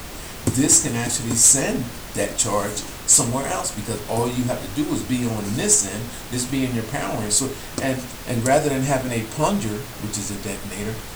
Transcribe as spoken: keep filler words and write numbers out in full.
this can actually send that charge somewhere else, because all you have to do is be on this end, this being your power end. So, and, and rather than having a plunger, which is a detonator,